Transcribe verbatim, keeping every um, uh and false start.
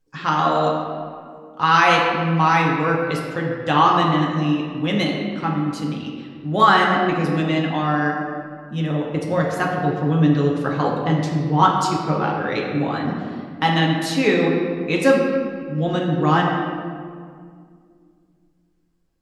how I, my work is predominantly women coming to me. One, because women are, you know, it's more acceptable for women to look for help and to want to collaborate, one. And then two, it's a woman-run